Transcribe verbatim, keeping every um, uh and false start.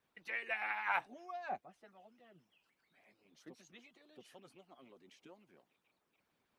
Tille! Ruhe! Was denn, warum denn? Man, den schwitzt es nicht, Tille? Dort vorne ist noch ein Angler, den stören wir.